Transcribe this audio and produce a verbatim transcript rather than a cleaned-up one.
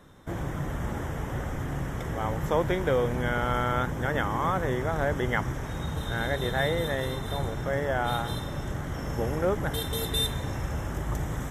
Và một số tuyến đường uh, nhỏ nhỏ thì có thể bị ngập. À, các chị thấy đây có một cái uh, vũng nước này.